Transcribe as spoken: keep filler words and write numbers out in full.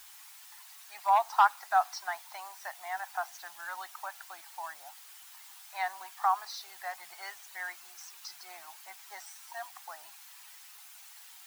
You've all talked about tonight things that manifested really quickly for you. And we promise you that it is very easy to do. It is simply